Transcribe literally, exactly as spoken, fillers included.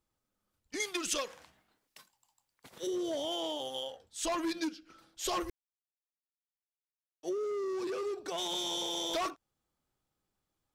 İndir Sarp. Oha! Sarp indir. Sarp. Oo, yarım kal. Tak.